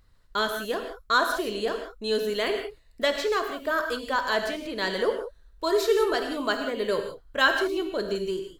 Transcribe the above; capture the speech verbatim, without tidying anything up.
Asia, Australia, New Zealand, దక్షిణాఫ్రికా ఇంకా అర్జెంటీనాలలో పురుషులు మరియు మహిళలలో ప్రాచుర్యం పొందింది.